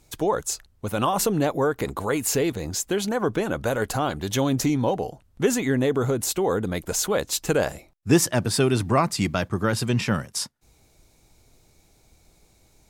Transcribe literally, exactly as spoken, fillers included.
Sports. With an awesome network and great savings, there's never been a better time to join T-Mobile. Visit your neighborhood store to make the switch today. This episode is brought to you by Progressive Insurance.